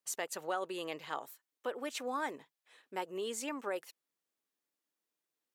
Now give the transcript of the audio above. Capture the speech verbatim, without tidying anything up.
aspects of well-being and health. But which one? Magnesium Breakthrough